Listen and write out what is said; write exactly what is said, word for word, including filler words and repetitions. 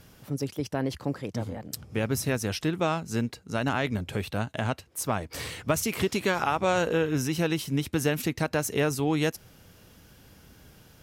offensichtlich da nicht konkreter werden. Wer bisher sehr still war, sind seine eigenen Töchter. Er hat zwei. Was die Kritiker aber äh, sicherlich nicht besänftigt hat, dass er so jetzt